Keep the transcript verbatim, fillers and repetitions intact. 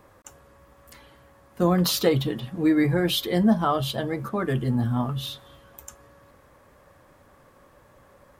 Thorne stated, "We rehearsed in the house and recorded in the house".